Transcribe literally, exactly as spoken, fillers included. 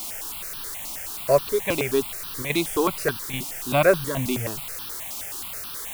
ਔਖੀ ਘੜੀ ਵਿੱਚ ਮੇਰੀ ਸੋਚ ਸ਼ਕਤੀ ਲਰਜ਼ ਜਾਂਦੀ ਹੈ।